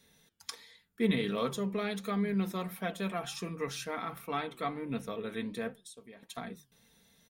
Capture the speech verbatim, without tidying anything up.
Bu'n aelod o Blaid Gomiwnyddol Ffederasiwn Rwsia a Phlaid Gomiwnyddol yr Undeb Sofietaidd.